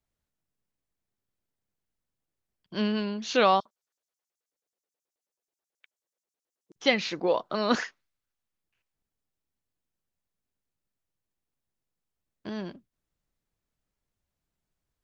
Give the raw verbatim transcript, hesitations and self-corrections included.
嗯，是哦，见识过，嗯嗯。